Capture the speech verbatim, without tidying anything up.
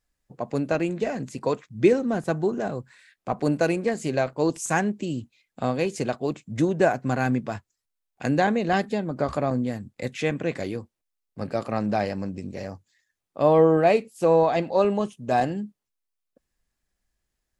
papunta rin dyan. Si Coach Vilma sa Bulao, papunta rin dyan. Sila Coach Santi, okay? Sila Coach Judah at marami pa. Ang dami, lahat yan, magkakrown yan. At syempre kayo, magkakrown diamond din kayo. Alright, so I'm almost done.